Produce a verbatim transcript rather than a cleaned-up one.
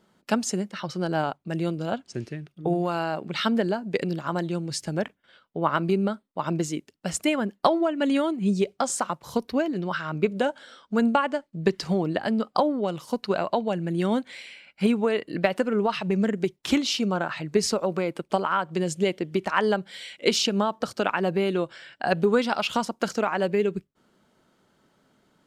كم سنة حوصلنا لمليون دولار سنتين والحمد لله بأنه العمل اليوم مستمر وعم بينمى وعم بزيد. بس دايما أول مليون هي أصعب خطوة لأنه واحد عم بيبدأ ومن بعدها بتهون، لأنه أول خطوة أو أول مليون هي بيعتبر الواحد بمر بكل شيء مراحل، بصعوبات، بطلعات، بنزلات، بيتعلم اشياء ما بتخطر على باله، بواجه أشخاص بتخطر على باله.